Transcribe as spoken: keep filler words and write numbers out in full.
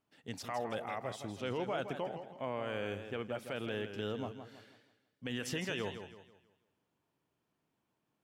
en travl arbejdsuge. Så jeg håber, at det går, og øh, jeg vil i hvert fald øh, glæde mig. Men jeg tænker jo,